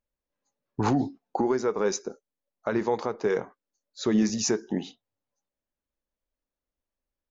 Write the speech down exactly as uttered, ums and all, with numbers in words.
Vous, courez à Dresde, allez ventre à terre, soyez-y cette nuit.